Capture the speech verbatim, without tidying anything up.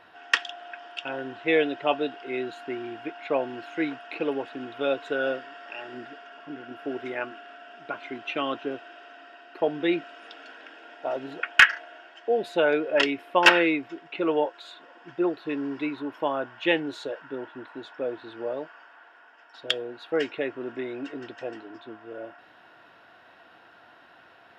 And here in the cupboard is the Victron three kilowatt inverter and one hundred forty amp battery charger combi. Uh, there's also a five kilowatt built-in diesel-fired genset built into this boat as well, so it's very capable of being independent of uh,